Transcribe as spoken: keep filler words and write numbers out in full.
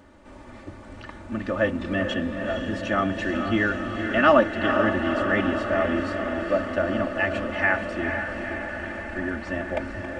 I'm going to go ahead and dimension uh, this geometry here, and I like to get rid of these radius values, but uh, you don't actually have to for your example.